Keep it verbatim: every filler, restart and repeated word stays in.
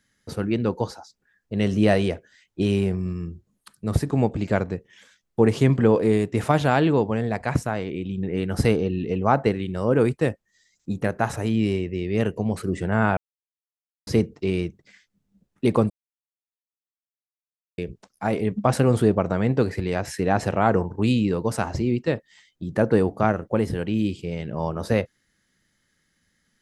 resolviendo cosas en el día a día. Em, no sé cómo explicarte. Por ejemplo, eh, te falla algo, poner en la casa, el, in- eh, no sé, el, el váter, el inodoro, ¿viste? Y tratás ahí de, de ver cómo solucionar. No sé, eh, le cont- hay- eh, pasa algo en su departamento que se le hace, se le hace raro, un ruido, cosas así, ¿viste? Y trato de buscar cuál es el origen, o no sé.